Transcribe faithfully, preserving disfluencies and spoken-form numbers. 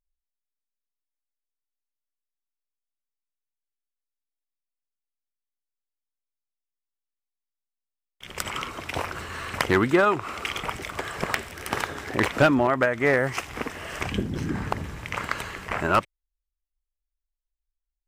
Here we go. There's Penmar back there. And up